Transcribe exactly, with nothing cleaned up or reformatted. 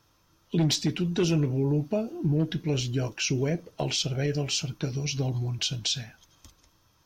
L'Institut desenvolupa múltiples llocs web al servei dels cercadors del món sencer.